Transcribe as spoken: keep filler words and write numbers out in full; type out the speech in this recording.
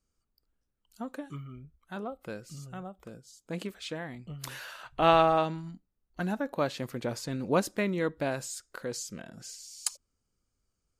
Okay. Mm-hmm. I love this. Mm-hmm. I love this. Thank you for sharing. Mm-hmm. Um, another question for Justin. What's been your best Christmas?